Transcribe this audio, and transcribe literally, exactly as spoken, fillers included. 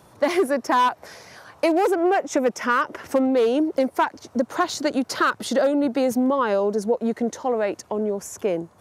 There's a tap. It wasn't much of a tap for me. In fact, the pressure that you tap should only be as mild as what you can tolerate on your skin.